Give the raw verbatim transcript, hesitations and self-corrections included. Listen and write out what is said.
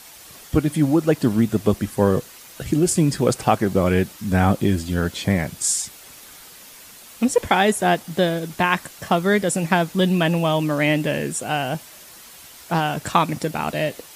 But if you would like to read the book before listening to us talk about it, now is your chance. I'm surprised that the back cover doesn't have Lin-Manuel Miranda's uh, uh, comment about it.